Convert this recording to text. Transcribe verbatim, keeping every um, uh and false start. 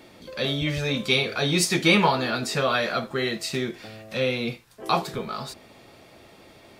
I usually game. I used to game on it until I upgraded to a optical mouse.